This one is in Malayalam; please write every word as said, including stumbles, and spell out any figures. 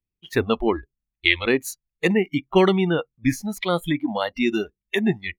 ചെന്നപ്പോൾ എമിറേറ്റ്സ് എന്നെ ഇക്കോണമീന്ന് ബിസിനസ് ക്ലാസിലേക്ക് മാറ്റിയത് എന്നെ ഞെട്ടിച്ചു.